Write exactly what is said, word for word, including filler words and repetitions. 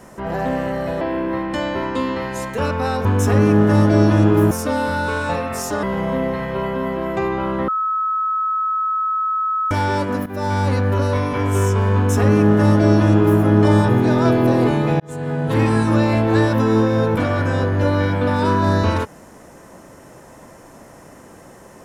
Step out, take that inside, inside the fireplace. Take that look from off your face. You ain't ever gonna know my